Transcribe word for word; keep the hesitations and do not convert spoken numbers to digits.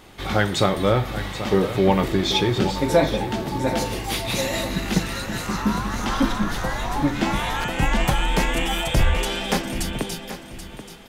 homes out there for, for one of these cheeses. Exactly, exactly.